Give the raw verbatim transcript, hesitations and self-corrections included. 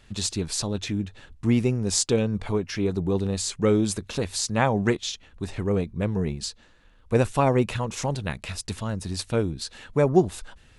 majesty of solitude, breathing the stern poetry of the wilderness, rose the cliffs, now rich with heroic memories, where the fiery Count Frontenac cast defiance at his foes, where Wolfe